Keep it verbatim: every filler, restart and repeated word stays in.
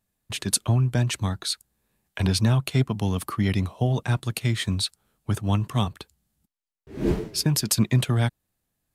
its own benchmarks and is now capable of creating whole applications with one prompt. Since it's an interact